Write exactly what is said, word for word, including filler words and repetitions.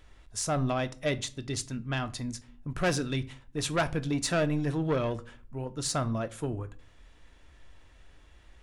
The sunlight edged the distant mountains, and presently this rapidly turning little world brought the sunlight forward.